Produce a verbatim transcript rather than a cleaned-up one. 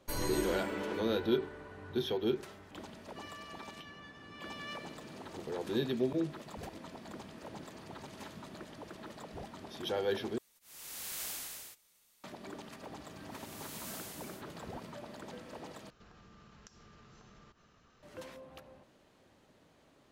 Et voilà, on en a deux. Deux sur deux. On va leur donner des bonbons. Si j'arrive à les choper.